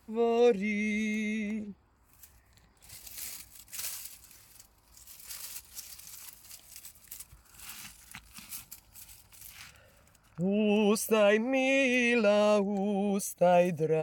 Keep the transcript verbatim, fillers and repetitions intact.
творі. Ustaj mila, ustaj draga.